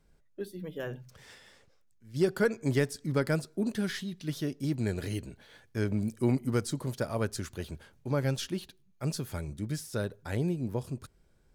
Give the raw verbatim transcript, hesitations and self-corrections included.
Grüß dich, Michael. Wir könnten jetzt über ganz unterschiedliche Ebenen reden, ähm, um über Zukunft der Arbeit zu sprechen. Um mal ganz schlicht anzufangen, du bist seit einigen Wochen